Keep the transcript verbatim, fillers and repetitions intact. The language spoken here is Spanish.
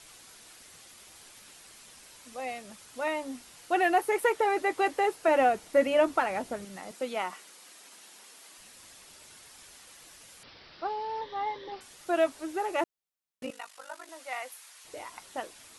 Bueno, bueno. Bueno, no sé exactamente cuánto es, pero te dieron para gasolina, eso ya. Oh, bueno. Pero pues era gasolina, por lo menos ya es. Ya, salud.